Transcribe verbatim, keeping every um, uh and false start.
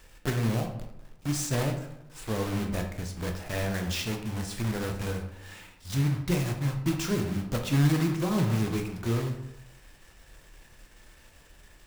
Picking up, he said, throwing back his wet hair and shaking his finger at her, "You dared not betray me, but you nearly drowned me, wicked girl."